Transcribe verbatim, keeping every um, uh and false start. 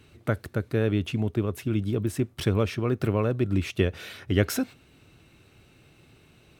tak také větší motivací lidí, aby si přihlašovali trvalé bydliště. Jak se